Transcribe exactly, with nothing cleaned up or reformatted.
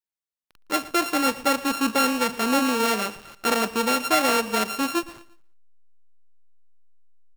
Les persones participants estan obligades a retirar-se de l'exercici